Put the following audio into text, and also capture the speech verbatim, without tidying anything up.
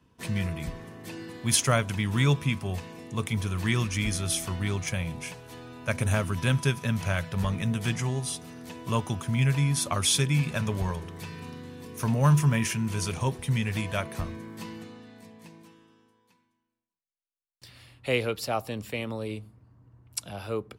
community. We strive to be real people looking to the real Jesus for real change that can have redemptive impact among individuals, local communities, our city, and the world. For more information, visit hope community dot com. Hey, Hope South End family. I hope